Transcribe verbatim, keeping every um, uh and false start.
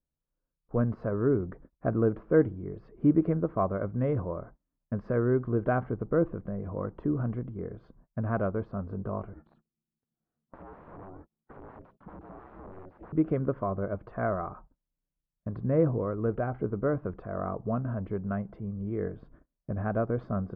When Serug had lived thirty years, he became the father of Nahor. And Serug lived after the birth of Nahor two hundred years, and had other sons and daughters. He became the father of Terah. And Nahor lived after the birth of Terah one hundred nineteen years, and had other sons